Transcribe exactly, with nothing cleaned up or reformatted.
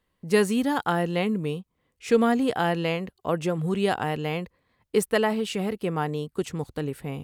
جزیرہ آئرلینڈ میں شمالی آئرلینڈ اور جمہوریہ آئرلینڈ اصطلاح شہر کے معنی کچھ مختلف ہیں۔